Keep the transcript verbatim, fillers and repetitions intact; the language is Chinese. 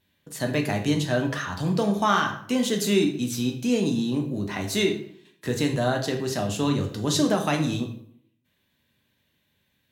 曾被改编成卡通动画、电视剧以及电影、舞台剧，可见得这部小说有多受到欢迎。